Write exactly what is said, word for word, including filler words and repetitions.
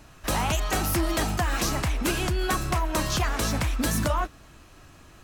Эй, танцуй, Наташа, видно полная чаша, не сгод.